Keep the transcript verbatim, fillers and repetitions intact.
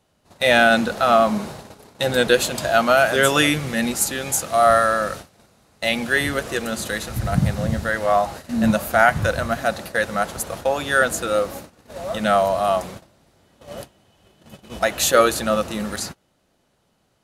And um, in addition to Emma, clearly many students are angry with the administration for not handling it very well, mm-hmm. and the fact that Emma had to carry the mattress the whole year instead of, you know, um, like shows, you know, that the university